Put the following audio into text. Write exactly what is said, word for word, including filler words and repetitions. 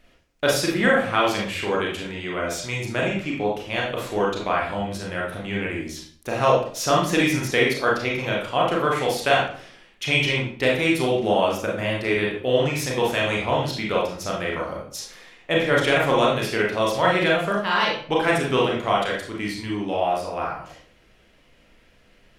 A severe housing shortage in the U S means many people can't afford to buy homes in their communities. To help, some cities and states are taking a controversial step, changing decades-old laws that mandated only single-family homes be built in some neighborhoods. N P R's Jennifer Ludden is here to tell us more. Hey, Jennifer. Hi. What kinds of building projects would these new laws allow?